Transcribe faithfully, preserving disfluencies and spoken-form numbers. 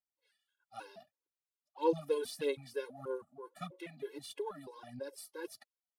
Uh, all of those things that were, were cooked into his storyline, that's that's